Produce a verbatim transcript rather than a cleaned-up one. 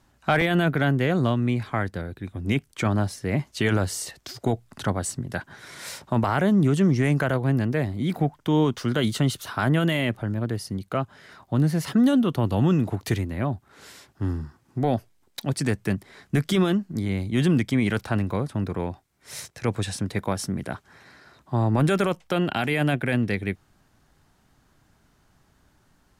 아리아나 그란데의 Love Me Harder 그리고 닉 조나스의 Jealous 두 곡 들어봤습니다. 어, 말은 요즘 유행가라고 했는데 이 곡도 둘 다 이천십사 년에 발매가 됐으니까 어느새 삼 년도 더 넘은 곡들이네요. 음, 뭐 어찌됐든 느낌은 예, 요즘 느낌이 이렇다는 거 정도로 들어보셨으면 될 것 같습니다. 어, 먼저 들었던 아리아나 그란데 그리고